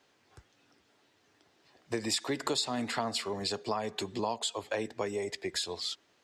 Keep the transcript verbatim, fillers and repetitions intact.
The discrete cosine transform is applied to blocks of eight by eight pixels.